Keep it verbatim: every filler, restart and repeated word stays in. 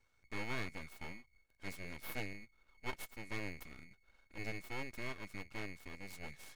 Your way, therefore, as you have seen, watched for London, and informed her of your grandfather's wish.